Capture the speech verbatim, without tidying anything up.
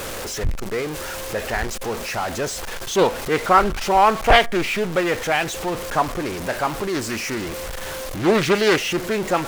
sent to them, the transport charges. So a con contract issued by a transport company, the company is issuing. Usually a shipping company